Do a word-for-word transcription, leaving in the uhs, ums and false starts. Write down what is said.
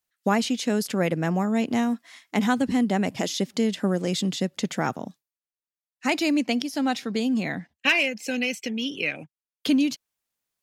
why she chose to write a memoir right now, and how the pandemic has shifted her relationship to travel. Hi, Jamie. Thank you so much for being here. Hi, it's so nice to meet you. Can you